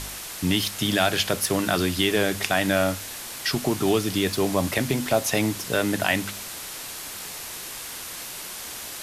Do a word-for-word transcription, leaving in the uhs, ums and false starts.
nicht die Ladestation, also jede kleine Schuko-Dose, die jetzt irgendwo am Campingplatz hängt, äh, mit ein